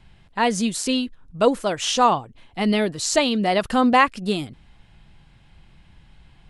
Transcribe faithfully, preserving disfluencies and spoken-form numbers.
As you see, both are shod, and they're the same that have come back again.